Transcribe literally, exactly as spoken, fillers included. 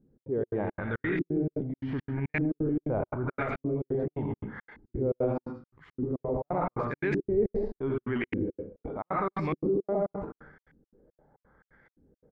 here again. And the reason you should never do that without telling your team, because for Thanatos, in this case, it was really good. Thanatos, most of the time,